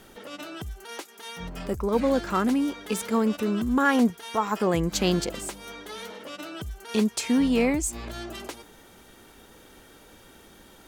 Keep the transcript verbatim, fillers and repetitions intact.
The global economy is going through mind-boggling changes. In two years,